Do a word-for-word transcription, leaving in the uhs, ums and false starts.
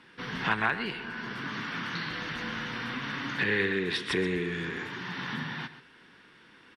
a nadie. Este,